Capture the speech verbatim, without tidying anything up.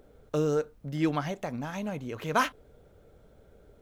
เออดีลมาให้แต่งหน้าให้หน่อยดีโอเคปะ